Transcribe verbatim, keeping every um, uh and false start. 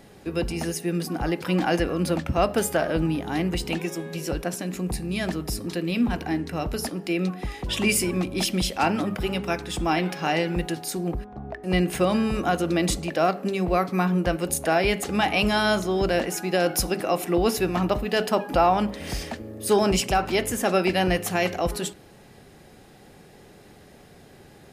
über dieses, wir müssen alle bringen, also unseren Purpose da irgendwie ein, wo ich denke, so, wie soll das denn funktionieren? So, das Unternehmen hat einen Purpose und dem schließe ich mich an und bringe praktisch meinen Teil mit dazu. In den Firmen, also Menschen, die dort New Work machen, dann wird es da jetzt immer enger, so, da ist wieder zurück auf los, wir machen doch wieder Top-Down. So, und ich glaube, jetzt ist aber wieder eine Zeit aufzustehen.